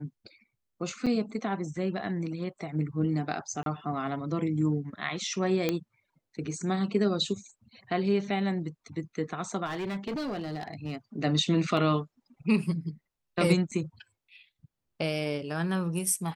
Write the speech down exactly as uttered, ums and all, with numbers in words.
واشوف هي بتتعب ازاي بقى من اللي هي بتعمله لنا بقى بصراحة على مدار اليوم، اعيش شوية ايه في جسمها كده واشوف هل هي فعلا بت بتتعصب علينا كده ولا لا، هي ده مش من فراغ. طب انتي؟ آه، لو انا في جسم